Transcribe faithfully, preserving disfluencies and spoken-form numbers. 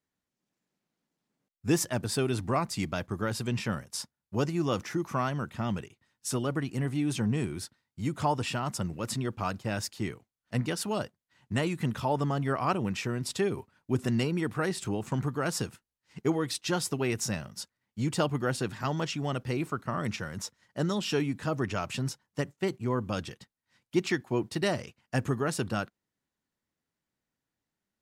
This episode is brought to you by Progressive Insurance. Whether you love true crime or comedy, celebrity interviews or news, you call the shots on what's in your podcast queue. And guess what? Now you can call them on your auto insurance too, with the Name Your Price tool from Progressive. It works just the way it sounds. You tell Progressive how much you want to pay for car insurance, and they'll show you coverage options that fit your budget. Get your quote today at progressive dot com.